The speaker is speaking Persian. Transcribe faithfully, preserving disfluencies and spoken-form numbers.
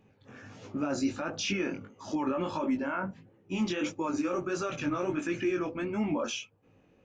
وظیفت چیه؟ خوردن و خوابیدن؟ این جلف بازی ها رو بذار کنار و به فکر یه لقمه نون باش.